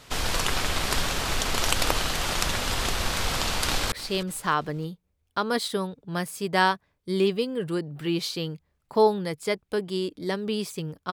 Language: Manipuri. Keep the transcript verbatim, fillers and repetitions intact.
ꯁꯦꯝ ꯁꯥꯕꯅꯤ ꯑꯃꯁꯨꯡ ꯃꯁꯤꯗ ꯂꯤꯚꯤꯡ ꯔꯨꯠ ꯕ꯭ꯔꯤꯖꯁꯤꯡ, ꯈꯣꯡꯅ ꯆꯠꯄꯒꯤ ꯂꯝꯕꯤꯁꯤꯡ